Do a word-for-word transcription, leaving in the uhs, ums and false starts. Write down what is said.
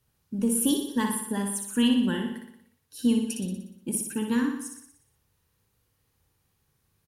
The C plus plus framework, Qt, is pronounced